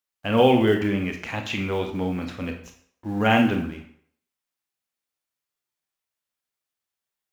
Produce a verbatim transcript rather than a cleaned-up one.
And all we're doing is catching those moments when it's randomly